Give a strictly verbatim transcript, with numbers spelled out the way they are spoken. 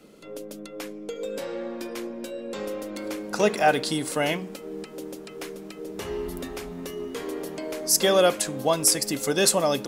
Click Add a Keyframe. Scale it up to one sixty. For this one, I like